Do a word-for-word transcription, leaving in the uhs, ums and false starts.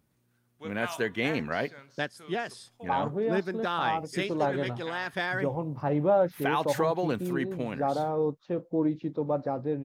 I mean, that's their game, right? That's yes. You know, live and die. Saint to make you laugh, Harry. Foul trouble and three pointers.